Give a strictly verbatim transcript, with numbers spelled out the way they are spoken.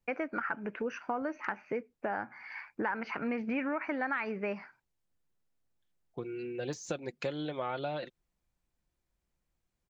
فاتت ما حبيتهوش خالص، حسيت آه، لا مش مش دي الروح اللي انا عايزاها. كنا لسه بنتكلم على